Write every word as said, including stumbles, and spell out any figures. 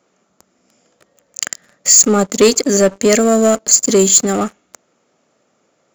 смотреть за первого встречного